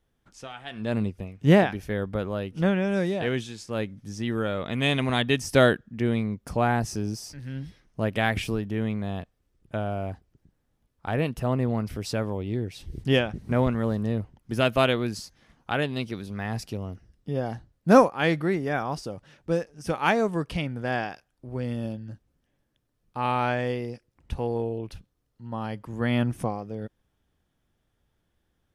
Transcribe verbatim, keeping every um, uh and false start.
So I hadn't done anything, yeah. to be fair, but like... No, no, no, yeah. It was just like zero. And then when I did start doing classes, mm-hmm. like actually doing that, uh, I didn't tell anyone for several years. Yeah. No one really knew. Because I thought it was... I didn't think it was masculine. Yeah. No, I agree, yeah, also. But so I overcame that when I told my grandfather...